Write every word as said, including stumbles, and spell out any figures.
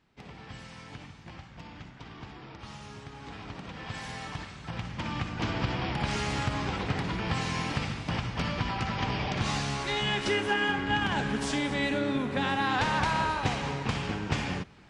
刻んだ唇から